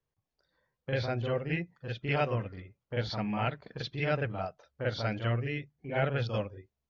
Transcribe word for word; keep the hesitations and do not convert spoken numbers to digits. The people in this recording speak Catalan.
Per Sant Jordi, espiga d'ordi; per Sant Marc, espiga de blat; per Sant Jordi, garbes d'ordi.